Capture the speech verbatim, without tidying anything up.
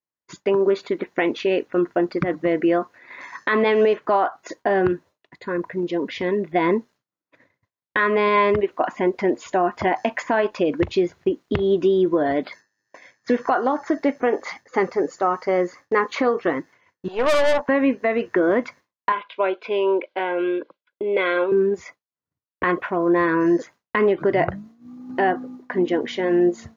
distinguish, to differentiate from fronted adverbial. And then we've got um, a time conjunction, then. And then we've got a sentence starter, excited, which is the ed word. So we've got lots of different sentence starters. Now, children, you're all very, very good at writing um, nouns and pronouns, and you're good at uh, conjunctions